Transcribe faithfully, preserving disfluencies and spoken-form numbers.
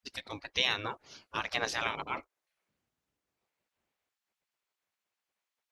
y que competían, ¿no? A ver quién hacía lo mejor.